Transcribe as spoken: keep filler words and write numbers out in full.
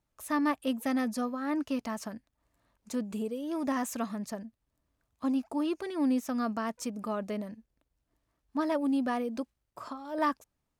कक्षामा एकजना जवान केटा छन् जो धेरै उदास रहन्छन् अनि कोही पनि उनीसँग बातचित गर्दैनन्। मलाई उनीबारे दुःख लाग्छ।